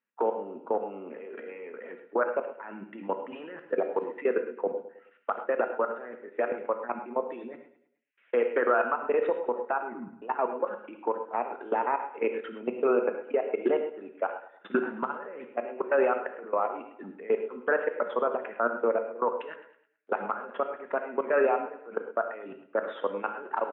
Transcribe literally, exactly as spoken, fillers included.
con, con eh, eh, fuerzas antimotines de la policía, con parte de las fuerzas especiales y fuerzas antimotines, eh, pero además de eso cortar el agua y cortar la, eh, el suministro de energía eléctrica. Las madres están en huelga de hambre, pero hay eh, son trece personas las que están dentro de la parroquia. Las madres son las que están en huelga de hambre, pero el personal